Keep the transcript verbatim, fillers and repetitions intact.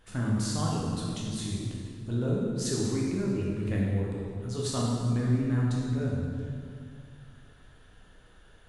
Profound silence which ensued. Below, silvery gurgling became audible, as of some merry mountain burn.